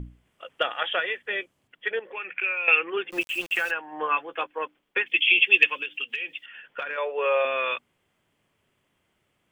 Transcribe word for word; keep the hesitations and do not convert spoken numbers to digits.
Da, așa este. Ținem cont că în ultimii cinci ani am avut aproape peste cinci mii de fapt de studenți care au uh,